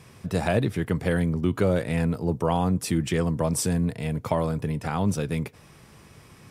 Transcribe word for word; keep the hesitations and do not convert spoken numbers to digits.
to head, if you're comparing Luka and LeBron to Jalen Brunson and Karl Anthony Towns, I think